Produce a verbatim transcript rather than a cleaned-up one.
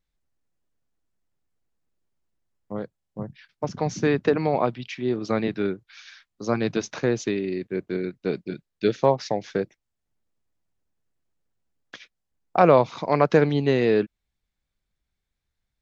Ouais, ouais. Parce qu'on s'est tellement habitué aux années de, aux années de stress et de, de, de, de, de force, en fait. Alors, on a terminé